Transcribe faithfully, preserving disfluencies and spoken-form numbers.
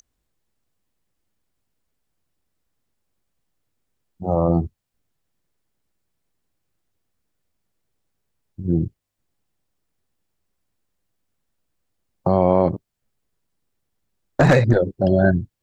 اه. مم. اه. ايوه تمام.